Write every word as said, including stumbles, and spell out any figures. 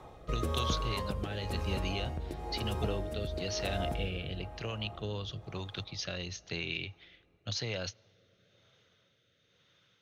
productos eh, normales del día a día, sino productos ya sean eh, electrónicos o productos quizá, este, no sé, hasta